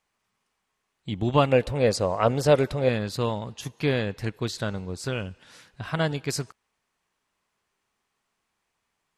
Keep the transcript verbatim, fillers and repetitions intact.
이 무반을 통해서, 암살을 통해서 죽게 될 것이라는 것을 하나님께서